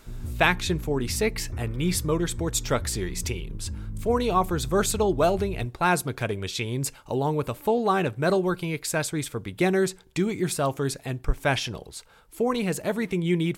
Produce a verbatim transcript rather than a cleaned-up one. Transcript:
Faction forty-six and Nice Motorsports Truck Series teams. Forney offers versatile welding and plasma cutting machines, along with a full line of metalworking accessories for beginners, do-it-yourselfers, and professionals. Forney has everything you need